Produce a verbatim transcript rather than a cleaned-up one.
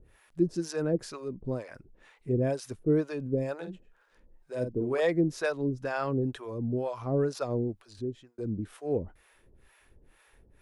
This is an excellent plan. It has the further advantage that the wagon settles down into a more horizontal position than before.